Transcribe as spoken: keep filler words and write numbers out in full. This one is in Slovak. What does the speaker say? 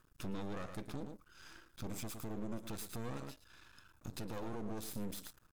tú novú raketu, ktorú čo skoro budú testovať. A teda urobil s ním